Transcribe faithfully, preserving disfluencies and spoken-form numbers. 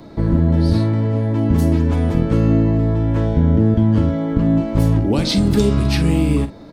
Watching vapor trail.